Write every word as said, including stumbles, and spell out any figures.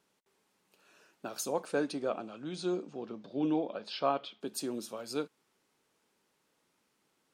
Nach sorgfältiger Analyse wurde Bruno als Schad- bzw.